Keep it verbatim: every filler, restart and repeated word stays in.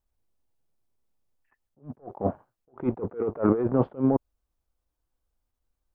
Un poco, un poquito, pero tal vez no estoy muy